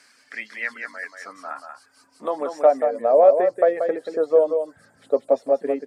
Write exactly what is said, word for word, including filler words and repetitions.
приемлемая цена. Но мы сами виноваты, поехали в сезон, чтобы посмотреть